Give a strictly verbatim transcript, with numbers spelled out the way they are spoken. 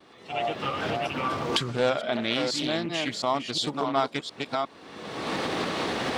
To her amazement, she found the supermarket pickup